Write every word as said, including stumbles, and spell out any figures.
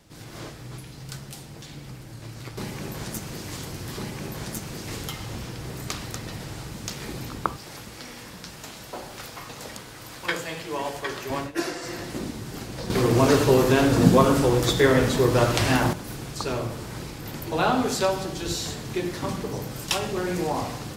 Thank you all for joining us for a wonderful event and a wonderful experience we're about to have. So allow yourself to just get comfortable right where you are.